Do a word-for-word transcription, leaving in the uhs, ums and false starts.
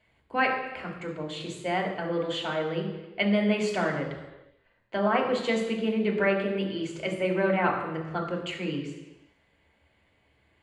Quite comfortable, she said, a little shyly, and then they started. The light was just beginning to break in the east as they rode out from the clump of trees.